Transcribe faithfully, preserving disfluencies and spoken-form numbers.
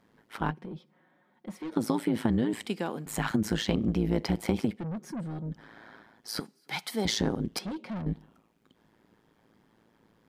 fragte ich. »Es wäre so viel vernünftiger, uns Sachen zu schenken, die wir tatsächlich benutzen würden. So Bettwäsche und Teekannen.«